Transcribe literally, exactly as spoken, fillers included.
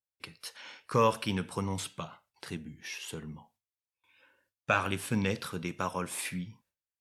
corps qui ne prononce pas, trébuche seulement. Par les fenêtres des paroles fuient,